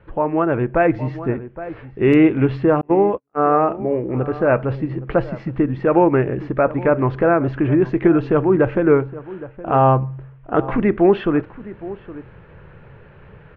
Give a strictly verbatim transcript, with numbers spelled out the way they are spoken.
trois mois n'avait pas existé. Et le cerveau a, bon, on appelle ça la plasticité du cerveau, mais c'est pas applicable dans ce cas-là. Mais ce que je veux dire, c'est que le cerveau, il a fait le, euh, un coup d'éponge sur les